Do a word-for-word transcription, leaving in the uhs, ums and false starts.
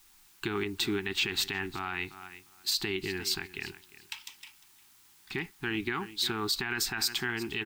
go into an H A standby state in a second. Okay, there you go. So status has turned in